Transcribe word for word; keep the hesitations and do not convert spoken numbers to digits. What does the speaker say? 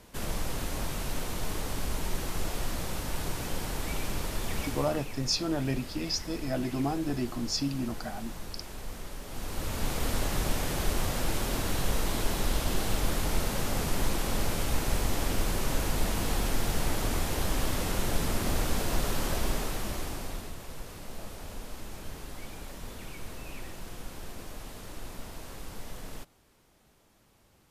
Particolare attenzione alle richieste e alle domande dei consigli locali.